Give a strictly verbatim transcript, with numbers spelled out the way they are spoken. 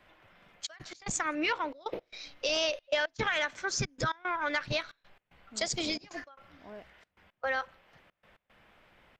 Tu vois, tu sais, c'est un mur en gros. Et, et la voiture, elle a foncé dedans en arrière. Tu sais ce que j'ai dit ou pas? Ouais. Voilà.